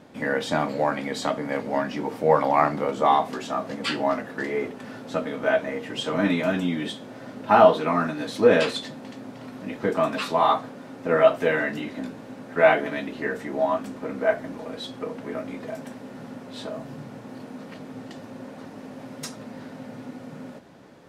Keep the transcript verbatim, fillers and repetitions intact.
Here, a sound warning is something that warns you before an alarm goes off or something, if you want to create something of that nature. So any unused tiles that aren't in this list, when you click on this lock, they're up there, and you can drag them into here if you want and put them back in the list, but we don't need that. So.